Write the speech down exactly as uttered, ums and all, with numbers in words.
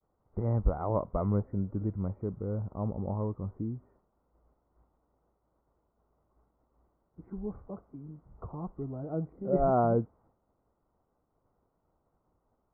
Damn, but, I, but I'm risking deleting my shit, bro. I'm, I'm all work on Siege. You were fucking copper, like, I'm kidding. Uh,